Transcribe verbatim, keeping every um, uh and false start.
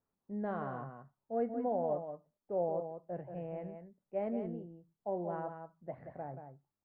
Na, oedd modd dod yr hen geni olaf ddechrau.